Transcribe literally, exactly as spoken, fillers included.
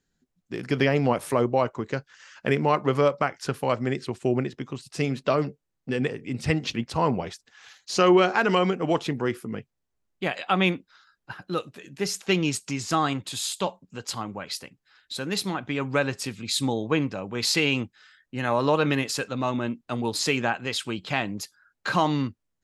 The, the game might flow by quicker, and it might revert back to five minutes or four minutes because the teams don't intentionally time waste. So uh, at the moment, a watching brief for me. Yeah, I mean, look, this thing is designed to stop the time wasting. So this might be a relatively small window. We're seeing, you know, a lot of minutes at the moment, and we'll see that this weekend. Come